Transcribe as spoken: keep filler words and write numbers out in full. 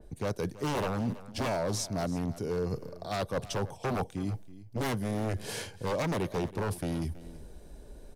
egy Aaron Jazz, mármint állkapcsok, Homoki nevű amerikai profi